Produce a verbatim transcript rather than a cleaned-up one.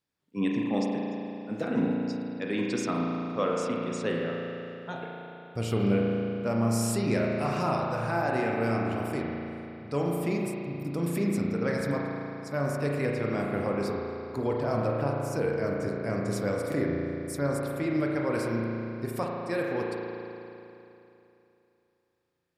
Ingenting konstigt. Men däremot är det intressant att höra Sigge säga här. Personer där man ser, aha, det här är en Roy Andersson-film. De finns, de finns inte. Det verkar som att svenska kreativa människor har det som går till andra platser än till, än till svensk film. Svensk film kan vara det som det fattigare på ett